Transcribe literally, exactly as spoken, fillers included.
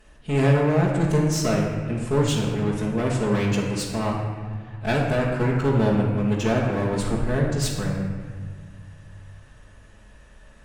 He had arrived within sight, and fortunately within rifle range of the spot, at that critical moment when the jaguar was preparing to spring.